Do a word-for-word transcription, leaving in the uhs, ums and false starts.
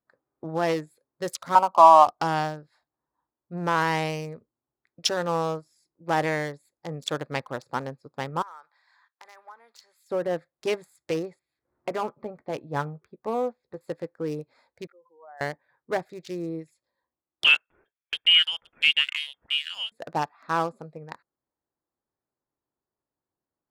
was this chronicle of my journals, letters, and sort of my correspondence with my mom. And I wanted to sort of give space. I don't think that young people, specifically people who are refugees, about how something that